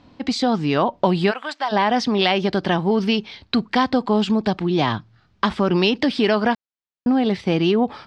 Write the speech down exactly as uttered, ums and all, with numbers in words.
Επεισόδιο, ο Γιώργος Νταλάρας μιλάει για το τραγούδι «Του κάτω κόσμου τα πουλιά». Αφορμή το χειρόγραφο του Ελευθερίου